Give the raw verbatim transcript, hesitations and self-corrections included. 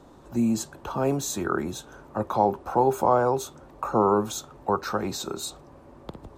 These time series are called profiles, curves, or traces.